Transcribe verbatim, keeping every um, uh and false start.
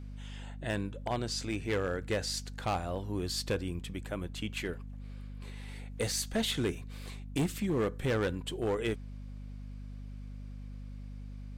And honestly, here our guest Kyle, who is studying to become a teacher. Especially if you're a parent or if